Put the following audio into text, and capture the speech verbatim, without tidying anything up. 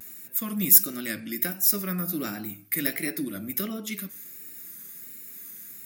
Forniscono le abilità sovrannaturali che la creatura mitologica